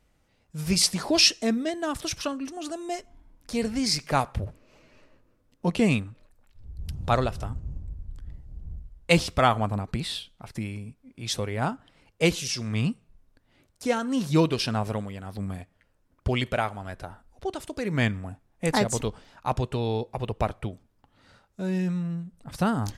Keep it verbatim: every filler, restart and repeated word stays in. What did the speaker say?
Δυστυχώς εμένα αυτός ο προσανατολισμός δεν με κερδίζει κάπου. Οκ. Okay. Παρ' όλα αυτά, έχει πράγματα να πεις αυτή η ιστορία, έχει ζουμί και ανοίγει όντως ένα δρόμο για να δούμε πολύ πράγμα μετά. Οπότε αυτό περιμένουμε. Έτσι, Έτσι. Από, το, από, το, από το παρτού. Ε, αυτά.